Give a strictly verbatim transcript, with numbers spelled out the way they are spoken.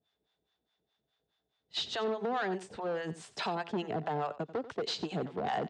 Shona Lawrence was talking about a book that she had read